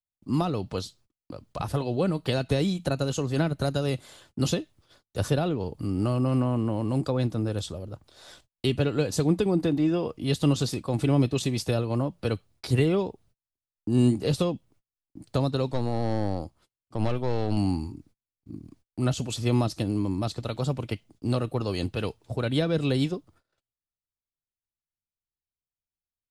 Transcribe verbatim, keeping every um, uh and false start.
malo, pues haz algo bueno, quédate ahí, trata de solucionar, trata de, no sé, de hacer algo. No, no, no, no, nunca voy a entender eso, la verdad. Y, pero lo- según tengo entendido, y esto no sé si, confírmame tú si viste algo o no, pero creo, mm, esto tómatelo como, como algo, mm, una suposición más que, más que otra cosa, porque no recuerdo bien, pero juraría haber leído